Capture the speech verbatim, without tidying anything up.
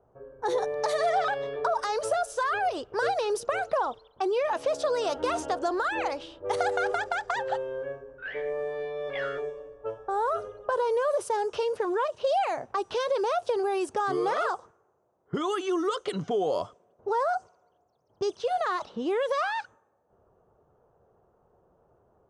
Oh, I'm so sorry. My name's Sparkle, and you're officially a guest of the marsh. Oh, but I know the sound came from right here. I can't imagine where he's gone huh? now. Who are you looking for? Well, did you not hear that?